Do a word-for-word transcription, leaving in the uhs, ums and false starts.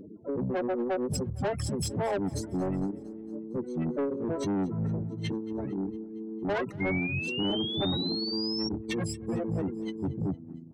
Texas Times claim that the ability to play like one small family and just their